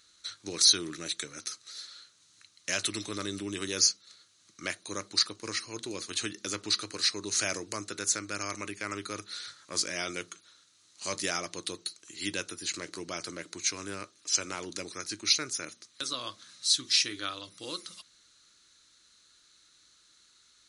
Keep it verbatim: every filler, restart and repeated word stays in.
volt Szőlő nagykövet. El tudunk onnan indulni, hogy ez mekkora puskaporos hordó volt? Vagy hogy ez a puskaporos hordó felrobbant december harmadikán, amikor az elnök hadjállapotot hirdetett és megpróbálta megpucsolni a fennálló demokratikus rendszert? Ez a szükségállapot